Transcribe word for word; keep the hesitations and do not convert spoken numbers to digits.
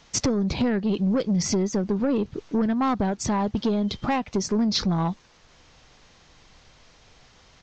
still interrogating witnesses of the rape when a mob outside began to practice lynch law.